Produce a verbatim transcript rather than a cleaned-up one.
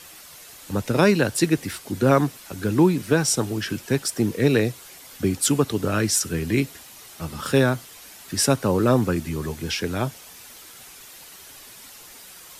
המטרה היא להציג את תפקודם הגלוי והסמוי של טקסטים אלה בעיצוב התודעה הישראלית, ערכיה, תפיסת העולם והאידיאולוגיה שלה,